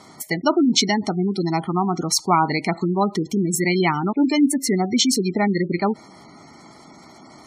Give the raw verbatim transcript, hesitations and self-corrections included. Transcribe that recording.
Dopo l'incidente avvenuto nella cronometro squadre che ha coinvolto il team israeliano, l'organizzazione ha deciso di prendere precauzioni